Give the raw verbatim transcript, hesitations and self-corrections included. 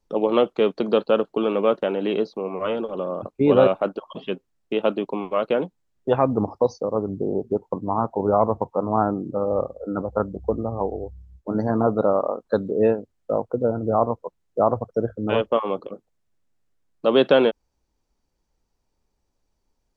طب وهناك بتقدر تعرف كل نبات يعني ليه اسم معين، ولا اكيد ولا حد مرشد؟ في حد يكون معاك يعني؟ في حد مختص يا راجل بي- بيدخل معاك وبيعرفك انواع ال- آه، النباتات دي كلها و... وان هي نادره قد ايه او كده، يعني بيعرفك بيعرفك تاريخ النبات. ايه فاهمك. طب ايه تاني